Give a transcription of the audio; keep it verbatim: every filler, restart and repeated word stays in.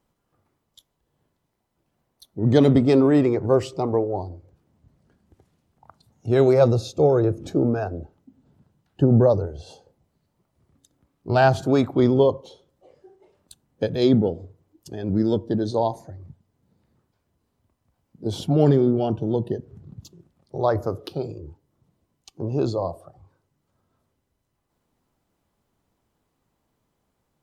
We're going to begin reading at verse number one. Here we have the story of two men, two brothers. Last week we looked at Abel and we looked at his offering. This morning we want to look at the life of Cain and his offering.